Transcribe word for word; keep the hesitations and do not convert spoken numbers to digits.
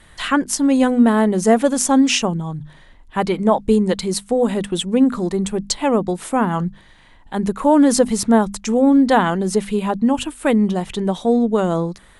handsome a young man as ever the sun shone on, had it not been that his forehead was wrinkled into a terrible frown, and the corners of his mouth drawn down as if he had not a friend left in the whole world.